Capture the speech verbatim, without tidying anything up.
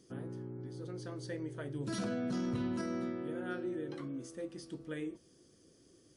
right? This doesn't sound the same if I do. Generally the mistake is to play